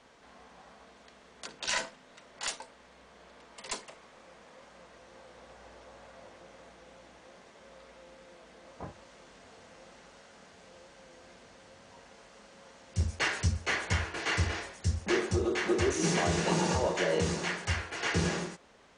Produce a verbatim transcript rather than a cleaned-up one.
Find the holiday.